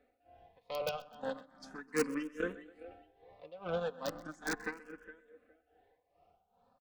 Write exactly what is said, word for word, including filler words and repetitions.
I found out that it's for good reason. I never really liked this aircraft.